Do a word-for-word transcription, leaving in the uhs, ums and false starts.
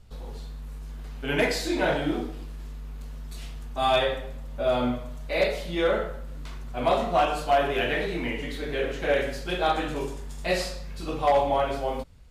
But the next thing I do, I um, add here, I multiply this by the identity matrix, which can I split up into s to the power of minus one.